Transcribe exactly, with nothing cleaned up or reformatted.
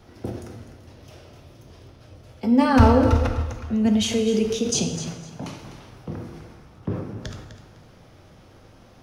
And now I'm going to show you the kitchen.